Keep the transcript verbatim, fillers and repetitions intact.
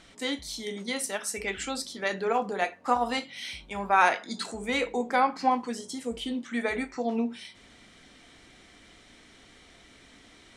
qui est lié, c'est-à-dire c'est quelque chose qui va être de l'ordre de la corvée et on va y trouver aucun point positif, aucune plus-value pour nous.